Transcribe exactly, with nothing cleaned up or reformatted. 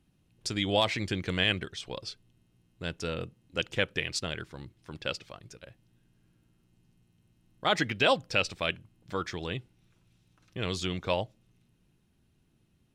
to the Washington Commanders was that uh, that kept Dan Snyder from, from testifying today. Roger Goodell testified virtually, you know, Zoom call.